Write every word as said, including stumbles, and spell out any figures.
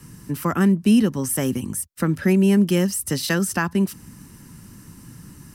For unbeatable savings, from premium gifts to show-stopping